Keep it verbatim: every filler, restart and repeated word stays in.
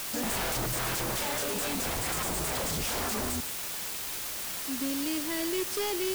दिल हलचल